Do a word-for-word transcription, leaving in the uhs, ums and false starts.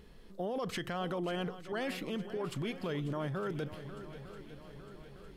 All of Chicagoland, Fresh Imports Weekly. You know, I heard that